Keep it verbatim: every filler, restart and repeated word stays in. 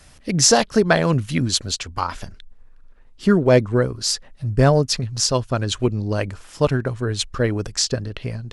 Exactly my own views, Mister Boffin." Here Wag rose, and balancing himself on his wooden leg, fluttered over his prey with extended hand.